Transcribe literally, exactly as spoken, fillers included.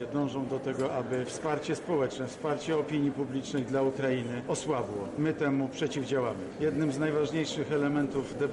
Dążą do tego, aby wsparcie społeczne, wsparcie opinii publicznej dla Ukrainy osłabło. My temu przeciwdziałamy. Jednym z najważniejszych elementów debaty